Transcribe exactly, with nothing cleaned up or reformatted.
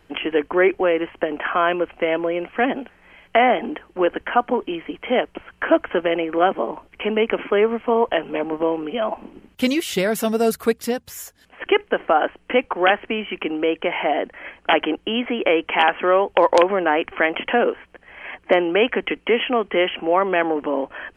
which is a great way to spend time with family and friends. And with a couple easy tips, cooks of any level can make a flavorful and memorable meal. Can you share some of those quick tips? Skip the fuss. Pick recipes you can make ahead, like an easy egg casserole or overnight French toast. Then make a traditional dish more memorable